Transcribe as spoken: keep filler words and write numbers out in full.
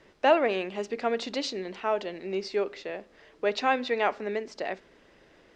Bell ringing has become a tradition in Howden in East Yorkshire, where chimes ring out from the minster every